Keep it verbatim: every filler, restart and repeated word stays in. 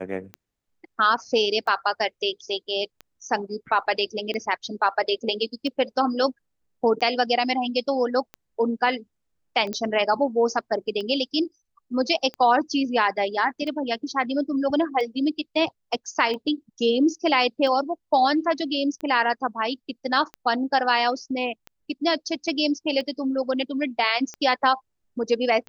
क्या? हाँ, फेरे पापा कर देख लेंगे, संगीत पापा देख लेंगे, रिसेप्शन पापा देख लेंगे, क्योंकि फिर तो हम लोग होटल वगैरह में रहेंगे तो वो लोग, उनका टेंशन रहेगा, वो वो सब करके देंगे। लेकिन मुझे एक और चीज याद आई यार, तेरे भैया की शादी में तुम लोगों ने हल्दी में कितने एक्साइटिंग गेम्स खिलाए थे, और वो कौन था जो गेम्स खिला रहा था भाई? कितना फन करवाया उसने, कितने अच्छे अच्छे गेम्स खेले थे तुम लोगों ने, तुमने डांस किया था। मुझे भी वैसे